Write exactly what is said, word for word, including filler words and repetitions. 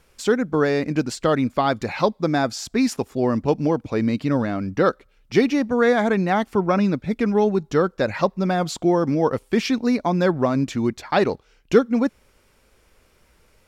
Inserted Barea into the starting five to help the Mavs space the floor and put more playmaking around Dirk. J J Barea had a knack for running the pick and roll with Dirk that helped the Mavs score more efficiently on their run to a title. Dirk Nowitzki